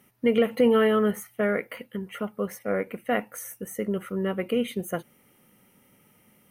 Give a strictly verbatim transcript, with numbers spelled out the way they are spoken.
Neglecting ionospheric and tropospheric effects, the signal from navigation satellites